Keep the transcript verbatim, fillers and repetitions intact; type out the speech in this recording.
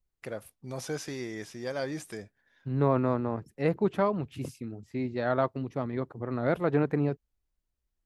Craft. No sé si, si ya la viste. No, no, no. He escuchado muchísimo, sí, ya he hablado con muchos amigos que fueron a verla. Yo no he tenido